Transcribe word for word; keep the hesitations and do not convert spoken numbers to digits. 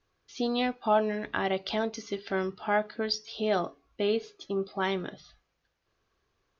senior partner at accountancy firm Parkhurst Hill, based in Plymouth.